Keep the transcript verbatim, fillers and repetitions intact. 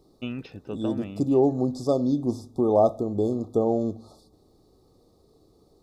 Sim, totalmente. E ele criou muitos amigos por lá também, então